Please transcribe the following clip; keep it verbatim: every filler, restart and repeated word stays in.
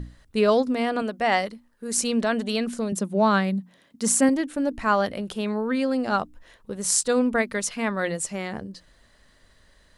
The old man on the bed, who seemed under the influence of wine, descended from the pallet and came reeling up with a stonebreaker's hammer in his hand.